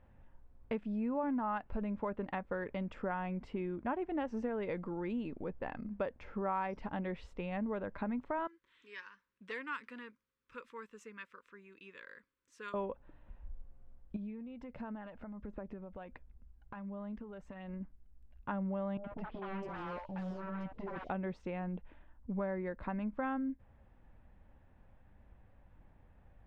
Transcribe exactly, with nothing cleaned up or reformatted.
if you are not putting forth an effort in trying to not even necessarily agree with them, but try to understand where they're coming from, yeah, they're not going to put forth the same effort for you either. So you need to come at it from a perspective of like, I'm willing to listen. I'm willing to hear you. I'm willing to understand where you're coming from.